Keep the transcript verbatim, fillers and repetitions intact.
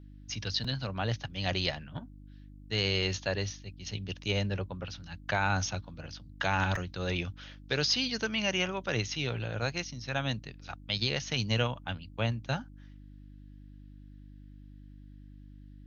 situaciones normales también haría, ¿no? De estar este, quizá invirtiéndolo, comprarse una casa, comprarse un carro y todo ello. Pero sí, yo también haría algo parecido. La verdad que sinceramente, o sea, me llega ese dinero a mi cuenta